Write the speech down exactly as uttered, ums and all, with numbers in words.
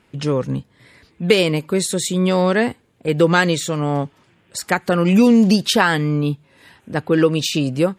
giorni. Bene, questo signore, e domani sono scattano gli undici anni da quell'omicidio,